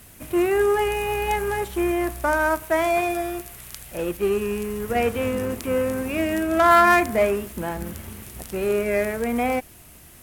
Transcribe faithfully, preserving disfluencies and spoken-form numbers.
To in the ship of fate, a do, a do to you, Lord Bateman, appear in